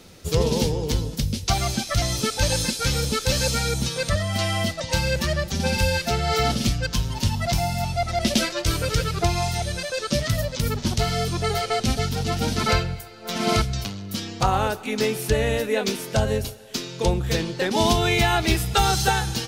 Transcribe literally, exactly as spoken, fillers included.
Aquí me hice de amistades con gente muy amistosa